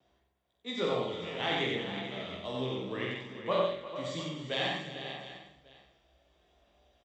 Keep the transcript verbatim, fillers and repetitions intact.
He's an older man. I give him uh, a little break. But you see who's back?